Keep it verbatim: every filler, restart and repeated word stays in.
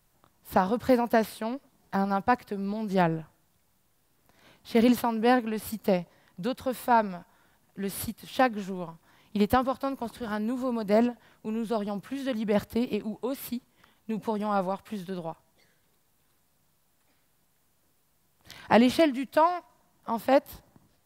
sa représentation a un impact mondial. Sheryl Sandberg le citait, d'autres femmes le citent chaque jour. Il est important de construire un nouveau modèle où nous aurions plus de liberté et où aussi nous pourrions avoir plus de droits. À l'échelle du temps, en fait,